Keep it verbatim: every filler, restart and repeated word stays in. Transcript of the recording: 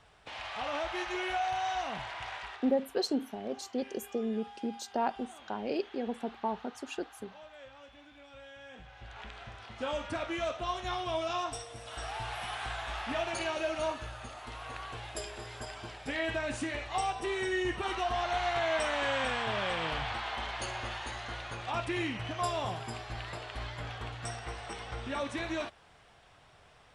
Hallo Happy New Year! In der Zwischenzeit steht es den Mitgliedstaaten frei, ihre Verbraucher zu schützen. Ati, come on!